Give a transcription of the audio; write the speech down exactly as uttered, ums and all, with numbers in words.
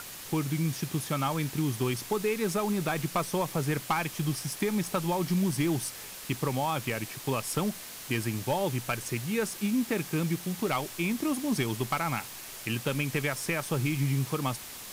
Acordo institucional entre os dois poderes, a unidade passou a fazer parte do Sistema Estadual de Museus, que promove a articulação, desenvolve parcerias e intercâmbio cultural entre os museus do Paraná. Ele também teve acesso à rede de informação